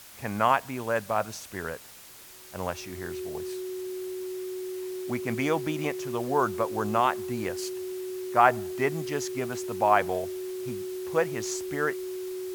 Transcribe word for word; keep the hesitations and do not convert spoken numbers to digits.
cannot be led by the Spirit unless you hear his voice. We can be obedient to the word, but we're not deists. God didn't just give us the Bible. He put his Spirit